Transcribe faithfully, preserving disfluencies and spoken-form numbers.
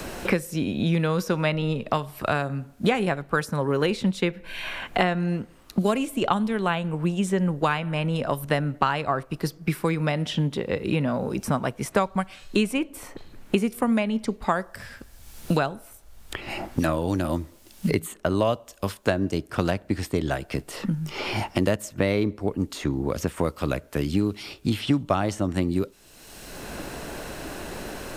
because you know so many of, um, yeah, you have a personal relationship. Um, what is the underlying reason why many of them buy art? Because before you mentioned, uh, you know, it's not like the stock market. Is it, is it for many to park wealth? No, no. It's a lot of them, they collect because they like it. Mm-hmm. And that's very important too, as a for a collector. You, if you buy something, you